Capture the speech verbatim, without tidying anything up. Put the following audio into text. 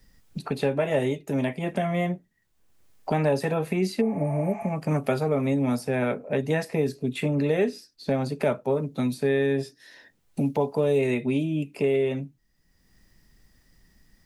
Escuchas variadito. Mira que yo también, cuando voy a hacer oficio, ujú, como que me pasa lo mismo. O sea, hay días que escucho inglés, o sea, música pop, entonces un poco de The Weeknd,